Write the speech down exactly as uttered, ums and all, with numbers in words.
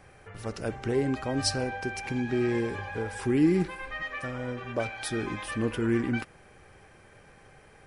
What I play in concert, it can be uh, free, uh, but uh, it's not a real imp